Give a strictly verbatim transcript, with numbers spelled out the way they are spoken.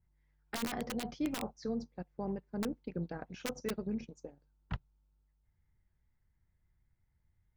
Eine alternative Auktionsplattform mit vernünftigem Datenschutz wäre wünschenswert.